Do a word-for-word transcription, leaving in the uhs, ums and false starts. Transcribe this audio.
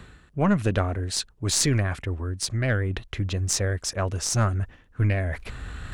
One of the daughters was soon afterwards married to Genseric's eldest son, Huneric.